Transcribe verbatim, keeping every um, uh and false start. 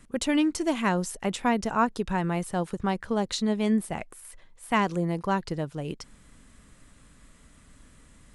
Returning to the house, I tried to occupy myself with my collection of insects, sadly neglected of late.